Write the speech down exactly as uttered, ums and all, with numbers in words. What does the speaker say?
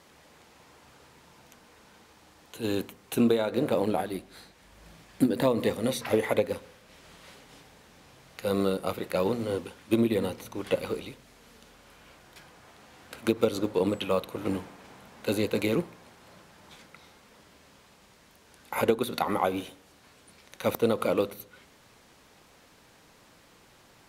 تنبيا جن كأون العلي متاون تيخنس عبي حدقة كم أفريقياون بمليونات تقول تأهو إلي جبرز جب أمدلات كلنا تزيه تجيرو حدقوس بتعمل عبي كفتنا وكالوت